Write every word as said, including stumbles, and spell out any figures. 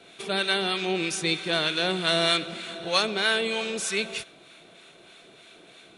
فلا ممسك لها وما يمسك